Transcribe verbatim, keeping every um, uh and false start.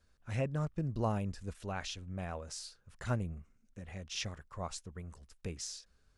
I had not been blind to the flash of malice, of cunning that had shot across the wrinkled face.